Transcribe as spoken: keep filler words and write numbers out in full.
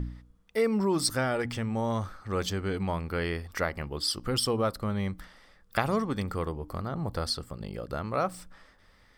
امروز قراره که ما راجع به مانگای دراگون بال سوپر صحبت کنیم. قرار بود این کارو بکنم، متاسفانه یادم رفت.